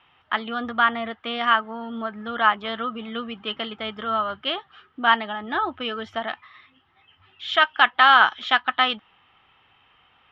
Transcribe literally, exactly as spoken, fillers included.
ಅಲ್ಲಿ ಒಂದು ಬಾಣ ಇರುತ್ತೆ. ಹಾಗೂ ಮೊದಲು ರಾಜರು ಬಿಲ್ಲು ವಿದ್ಯೆ ಕಲಿತಾ ಇದ್ರು, ಅವಾಗೆ ಬಾಣಗಳನ್ನು ಉಪಯೋಗಿಸ್ತಾರೆ. ಶಕಟ ಶಕಟ ಇದು